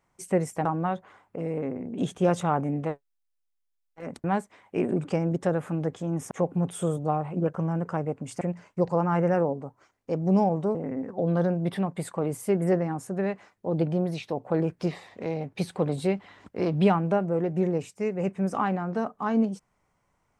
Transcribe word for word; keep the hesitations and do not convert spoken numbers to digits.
ister istemez e, ihtiyaç halinde. Etmez. E, ülkenin bir tarafındaki insan çok mutsuzlar, yakınlarını kaybetmişler. Yok olan aileler oldu. E, bu ne oldu? E, onların bütün o psikolojisi bize de yansıdı ve o dediğimiz işte o kolektif e, psikoloji e, bir anda böyle birleşti ve hepimiz aynı anda aynı